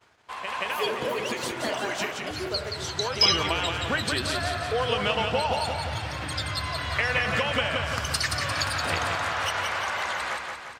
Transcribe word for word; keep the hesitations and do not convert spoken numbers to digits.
Either Miles Bridges or LaMelo Ball. Hernan Gomez.